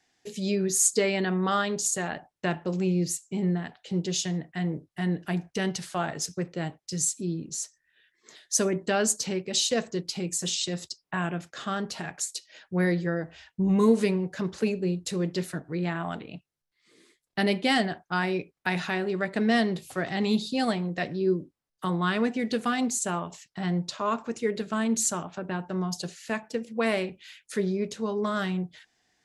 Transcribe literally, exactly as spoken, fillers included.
if you stay in a mindset that believes in that condition and, and identifies with that disease. So it does take a shift. It takes a shift out of context where you're moving completely to a different reality. And again, I, I highly recommend for any healing that you align with your divine self and talk with your divine self about the most effective way for you to align